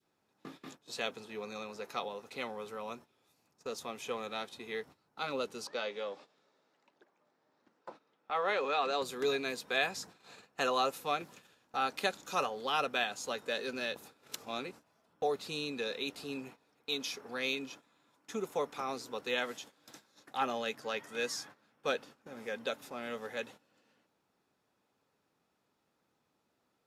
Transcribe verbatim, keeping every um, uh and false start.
Just happens to be one of the only ones that caught while the camera was rolling. So that's why I'm showing it off to you here. I'm going to let this guy go. Alright, well, that was a really nice bass. Had a lot of fun. Uh, kept, caught a lot of bass like that in that fourteen to eighteen inch range. Two to four pounds is about the average on a lake like this. But then we got a duck flying overhead.